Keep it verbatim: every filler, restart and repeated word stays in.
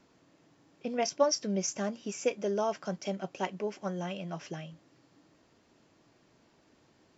In response to Miz Tan, he said the law of contempt applied both online and offline.